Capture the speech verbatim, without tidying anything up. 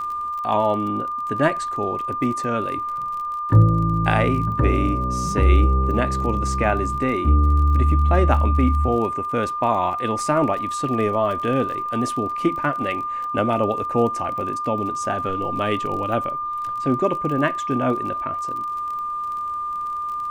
On the next chord, a beat early, A, B, C, the next chord of the scale is D, but if you play that on beat four of the first bar, it'll sound like you've suddenly arrived early, and this will keep happening no matter what the chord type, whether it's dominant seven or major or whatever. So we've got to put an extra note in the pattern.